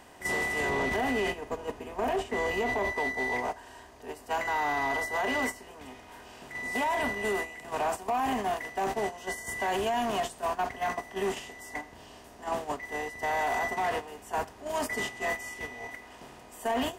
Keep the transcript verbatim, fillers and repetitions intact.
Сделала, да, я ее когда переворачивала, я попробовала, то есть она разварилась или нет. Я люблю ее разваренную до такого уже состояния, что она прямо плющится, вот, то есть отваливается от косточки, от всего. Солить